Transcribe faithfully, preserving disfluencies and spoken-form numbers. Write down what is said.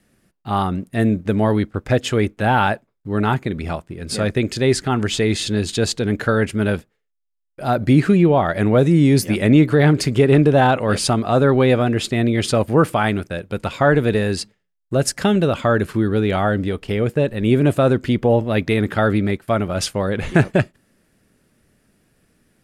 Um, and the more we perpetuate that, we're not going to be healthy. And so yeah. I think today's conversation is just an encouragement of uh, be who you are. And whether you use yeah. the Enneagram to get into that or yeah. some other way of understanding yourself, we're fine with it. But the heart of it is, let's come to the heart of who we really are and be okay with it. And even if other people like Dana Carvey make fun of us for it, yeah.